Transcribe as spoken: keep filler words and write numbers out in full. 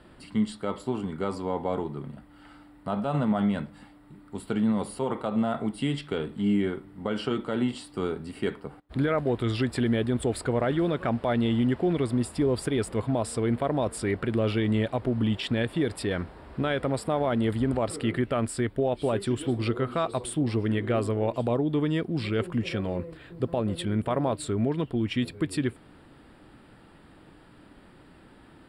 техническое обслуживание газового оборудования. На данный момент устранено сорок одна утечка и большое количество дефектов. Для работы с жителями Одинцовского района компания «Юникон» разместила в средствах массовой информации предложение о публичной оферте. На этом основании в январские квитанции по оплате услуг ЖКХ обслуживание газового оборудования уже включено. Дополнительную информацию можно получить по телефону.